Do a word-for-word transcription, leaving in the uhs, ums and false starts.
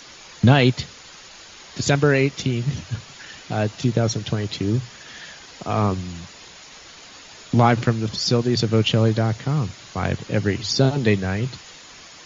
night, December eighteenth, uh, twenty twenty-two, um, live from the facilities of Ocelli dot com, live every Sunday night.